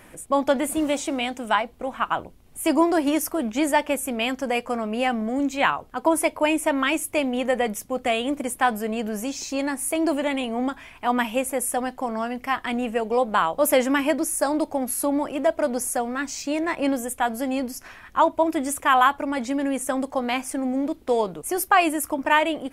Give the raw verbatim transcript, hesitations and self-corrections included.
Bom, todo esse investimento vai para o ralo. Segundo risco, desaquecimento da economia mundial. A consequência mais temida da disputa entre Estados Unidos e China, sem dúvida nenhuma, é uma recessão econômica a nível global, ou seja, uma redução do consumo e da produção na China e nos Estados Unidos, ao ponto de escalar para uma diminuição do comércio no mundo todo. Se os países comprarem e